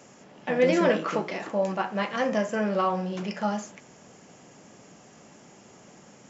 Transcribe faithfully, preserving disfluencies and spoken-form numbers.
I really want to cook at home but my aunt doesn't allow me because